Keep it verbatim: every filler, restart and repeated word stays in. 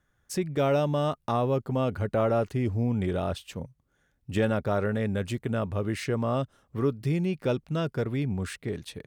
માસિક ગાળામાં આવકમાં ઘટાડાથી હું નિરાશ છું, જેના કારણે નજીકના ભવિષ્યમાં વૃદ્ધિની કલ્પના કરવી મુશ્કેલ છે.